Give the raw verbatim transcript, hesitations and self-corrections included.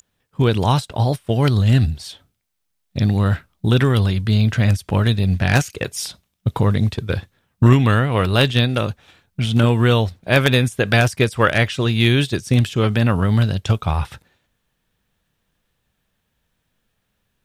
who had lost all four limbs and were literally being transported in baskets. According to the rumor or legend, uh, there's no real evidence that baskets were actually used. It seems to have been a rumor that took off.